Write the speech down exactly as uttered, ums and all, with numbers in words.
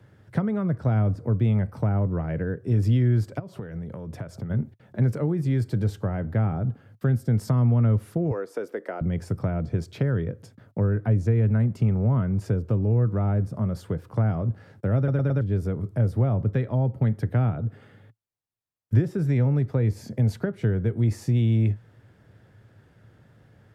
Coming on the clouds, or being a cloud rider, is used elsewhere in the Old Testament, and it's always used to describe God. For instance, Psalm one oh four says that God makes the clouds his chariot, or Isaiah nineteen one says the Lord rides on a swift cloud. There are other passages as well, but they all point to God. This is the only place in Scripture that we see